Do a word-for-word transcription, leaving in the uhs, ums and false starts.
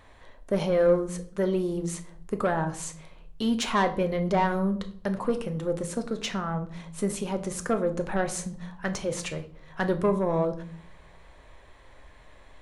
The hills, the leaves, the grass, each had been endowed and quickened with a subtle charm since he had discovered the person and history, and above all,